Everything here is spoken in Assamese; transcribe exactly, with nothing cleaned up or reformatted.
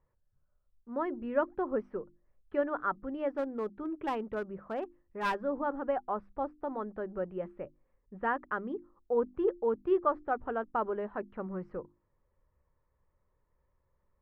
মই বিৰক্ত হৈছোঁ কিয়নো আপুনি এজন নতুন ক্লায়েণ্টৰ বিষয়ে ৰাজহুৱাভাৱে অস্পষ্ট মন্তব্য দি আছে যাক আমি অতি অতি কষ্টৰ ফলত পাবলৈ সক্ষম হৈছোঁ।